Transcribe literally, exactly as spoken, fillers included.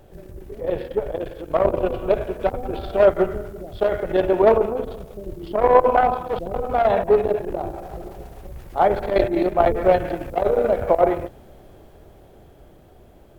As, as Moses lifted up the serpent, serpent in the wilderness, so must the Son of Man be lifted up. I say to you, my friends and brethren, according